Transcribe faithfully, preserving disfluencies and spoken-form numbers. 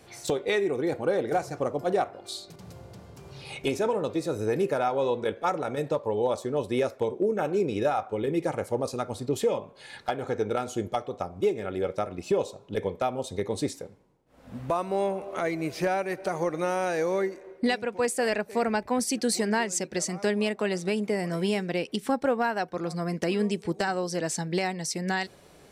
Soy Eddie Rodríguez Morel, gracias por acompañarnos. Iniciamos las noticias desde Nicaragua, donde el Parlamento aprobó hace unos días por unanimidad polémicas reformas en la Constitución, cambios que tendrán su impacto también en la libertad religiosa. Le contamos en qué consisten. Vamos a iniciar esta jornada de hoy. La propuesta de reforma constitucional se presentó el miércoles veinte de noviembre y fue aprobada por los noventa y un diputados de la Asamblea Nacional.